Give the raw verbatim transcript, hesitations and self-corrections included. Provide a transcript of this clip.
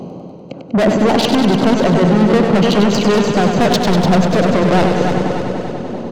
That's largely because of the legal questions raised by such contested products.